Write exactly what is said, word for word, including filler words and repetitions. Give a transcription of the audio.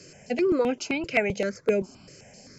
Having more train carriages will